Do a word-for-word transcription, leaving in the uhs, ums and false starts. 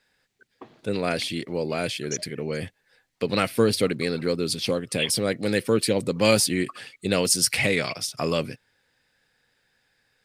Then last year, well, last year they took it away. But when I first started being in the drill, there was a shark attack. So like when they first get off the bus, you you know, it's just chaos. I love it.